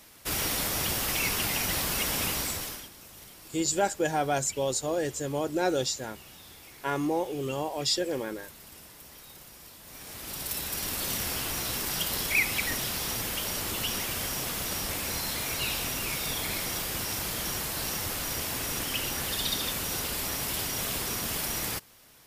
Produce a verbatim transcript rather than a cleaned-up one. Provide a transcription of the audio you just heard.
هیچ وقت به هوسبازها اعتماد نداشتم، اما اونا عاشق منن.